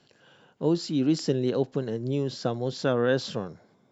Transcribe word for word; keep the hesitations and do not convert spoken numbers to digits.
Osie recently opened a new Samosa restaurant